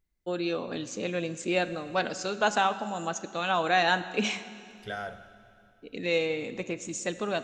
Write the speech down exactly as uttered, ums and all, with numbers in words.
purgatorio, el cielo, el infierno. Bueno, eso es basado como más que todo en la obra de Dante, Claro. de, de que existe el purgatorio